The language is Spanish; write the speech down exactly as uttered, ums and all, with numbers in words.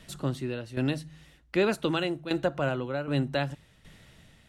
Consideraciones que debes tomar en cuenta para lograr ventaja